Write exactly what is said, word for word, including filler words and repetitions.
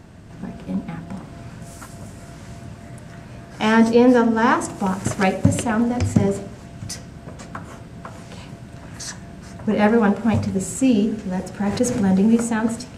like an apple. And in the last box, write the sound that says T. Okay. Would everyone point to the C? Let's practice blending these sounds together.